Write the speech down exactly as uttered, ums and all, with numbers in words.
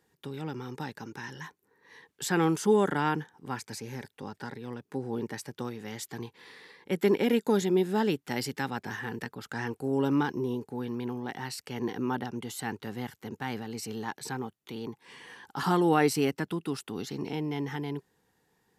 sattui olemaan paikan päällä. Sanon suoraan, vastasi Herttuatar, jolle puhuin tästä toiveestani, etten erikoisemmin välittäisi tavata häntä, koska hän kuulemma, niin kuin minulle äsken Madame de Saint-Euverten päivällisillä sanottiin, haluaisi, että tutustuisin ennen hänen